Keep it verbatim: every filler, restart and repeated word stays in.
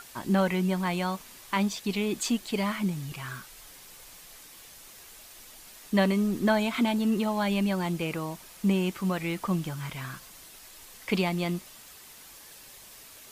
너를 명하여 안식일을 지키라 하느니라. 너는 너의 하나님 여호와의 명한 대로 내 부모를 공경하라. 그리하면